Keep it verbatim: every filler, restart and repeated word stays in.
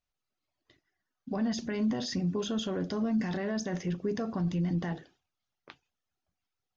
Buen sprinter se impuso sobre todo en carreras del Circuito Continental.